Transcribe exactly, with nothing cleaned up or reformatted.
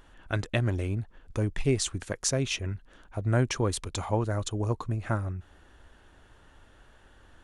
and Emmeline, though pierced with vexation, had no choice but to hold out a welcoming hand.